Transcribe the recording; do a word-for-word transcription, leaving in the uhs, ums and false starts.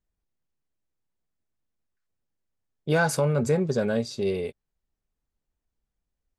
いや、そんな全部じゃないし、